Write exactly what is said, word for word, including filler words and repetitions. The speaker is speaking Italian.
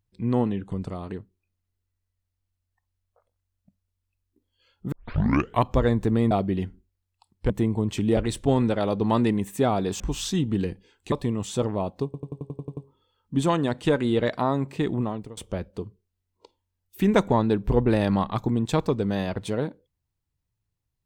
non il contrario. Apparentemente abili. Per inconciliare a rispondere alla domanda iniziale se è possibile che sia stato inosservato, bisogna chiarire anche un altro aspetto. Fin da quando il problema ha cominciato ad emergere,